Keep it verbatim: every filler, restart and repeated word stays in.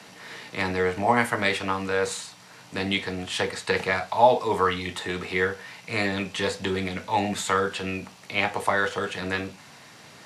And there is more information on this than you can shake a stick at all over YouTube here, and just doing an ohm search and amplifier search and then